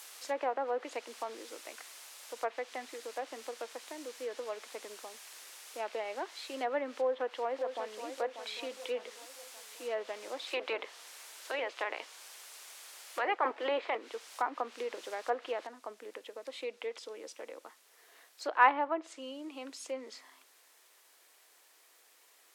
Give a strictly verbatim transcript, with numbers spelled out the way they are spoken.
दूसरा क्या होता है, वर्ब के सेकंड फॉर्म यूज़ होते हैं। तो परफेक्ट टेंस यूज़ होता है सिंपल परफेक्ट टेंस, दूसरी होता है वर्ब के सेकंड फॉर्म। यहाँ पे आएगा she never impose her choice upon me but she did, she has done your, she did so yesterday, मतलब कंप्लीशन, जो काम कंप्लीट हो चुका है, कल किया था ना, कंप्लीट हो चुका, तो शी डिड सो यस्टरडे होगा। सो I haven't seen him since,